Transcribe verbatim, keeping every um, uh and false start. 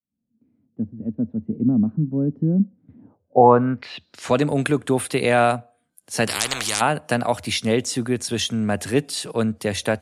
Das ist etwas, was er immer machen wollte. Und vor dem Unglück durfte er seit einem Jahr dann auch die Schnellzüge zwischen Madrid und der Stadt